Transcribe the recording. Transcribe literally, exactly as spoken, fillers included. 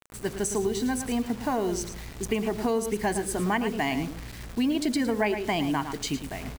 If the solution that's being proposed is being proposed because it's a money thing, we need to do the right thing, not the cheap thing.